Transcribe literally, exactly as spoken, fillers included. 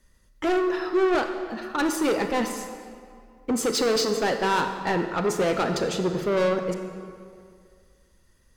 Um, well, honestly, I guess in situations like that, um, obviously I got in touch with her before. It's